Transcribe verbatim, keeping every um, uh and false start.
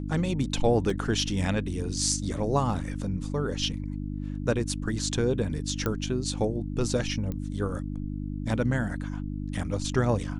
I may be told that Christianity is yet alive and flourishing, that its priesthood and its churches hold possession of Europe and America and Australia.